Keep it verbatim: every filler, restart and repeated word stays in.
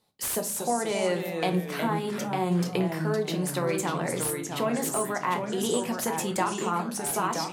supportive, supportive and kind and, and encouraging storytellers. storytellers. Join us over at eighty-eight cups of tea dot com slash